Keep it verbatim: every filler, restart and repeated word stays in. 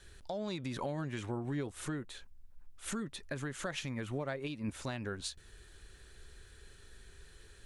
Only these oranges were real fruit. Fruit as refreshing as what I ate in Flanders.